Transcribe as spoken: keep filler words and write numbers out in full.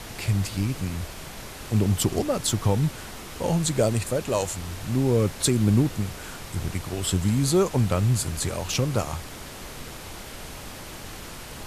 kennt jeden. Und um zur Oma zu kommen, brauchen Sie gar nicht weit laufen. Nur zehn Minuten über die große Wiese und dann sind Sie auch schon da.